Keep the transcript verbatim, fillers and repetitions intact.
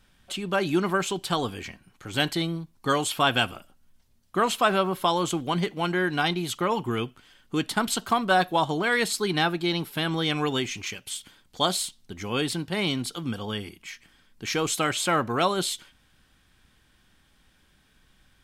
To you by Universal Television, presenting Girls Five Eva. Girls Five Eva follows a one-hit wonder nineties girl group who attempts a comeback while hilariously navigating family and relationships, plus the joys and pains of middle age. The show stars Sara Bareilles,